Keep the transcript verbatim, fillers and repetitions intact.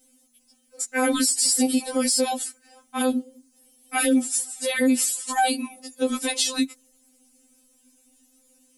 I was thinking to myself, I'm, I'm very frightened of eventually